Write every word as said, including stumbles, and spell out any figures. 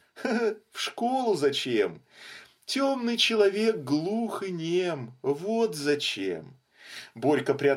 Ха-ха, в школу зачем? Темный человек глух и нем, вот зачем. Борька прятал